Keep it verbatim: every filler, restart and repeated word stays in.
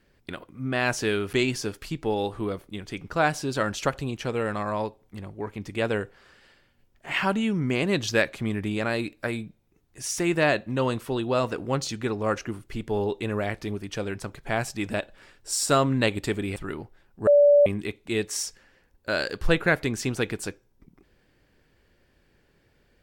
you know, massive base of people who have, you know, taken classes, are instructing each other, and are all, you know, working together. How do you manage that community? And I, I say that knowing fully well that once you get a large group of people interacting with each other in some capacity, that some negativity through. Right? I mean, it, it's uh, playcrafting seems like it's a